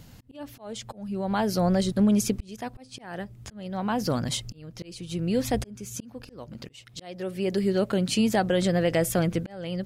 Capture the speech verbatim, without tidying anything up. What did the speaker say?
E a foz com o rio Amazonas, no município de Itacoatiara, também no Amazonas, em um trecho de mil e setenta e cinco quilômetros. Já a hidrovia do Rio Tocantins abrange a navegação entre Belém, no